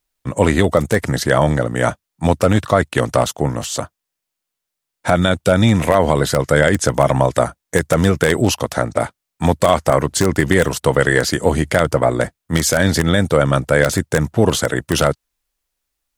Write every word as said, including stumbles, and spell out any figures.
Oli hiukan teknisiä ongelmia, mutta nyt kaikki on taas kunnossa. Hän näyttää niin rauhalliselta ja itsevarmalta, että miltei uskot häntä, mutta ahtaudut silti vierustoveriesi ohi käytävälle, missä ensin lentoemäntä ja sitten purseri pysäyttävät.